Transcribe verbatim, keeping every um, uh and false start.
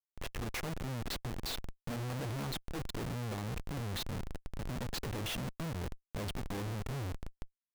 To a troubling response, my mother-in-law's posted in non-Kingston, an excavation only, as before in June.